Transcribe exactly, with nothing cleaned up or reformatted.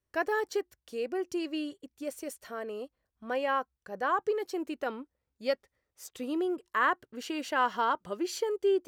कदाचित् cable T V इत्यस्य स्थाने मया कदापि न चिन्तितं यत् स्ट्रीमिङ्ग् आप् विशेषाः भविष्यन्तीति।